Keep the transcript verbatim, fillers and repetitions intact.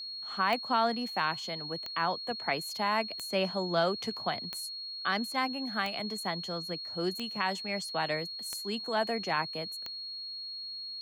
High quality fashion without the price tag. Say hello to Quince. I'm snagging high-end essentials like cozy cashmere sweaters, sleek leather jackets,